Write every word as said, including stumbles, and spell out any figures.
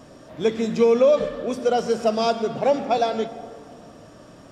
लेकिन जो लोग उस तरह से समाज में भ्रम फैलाने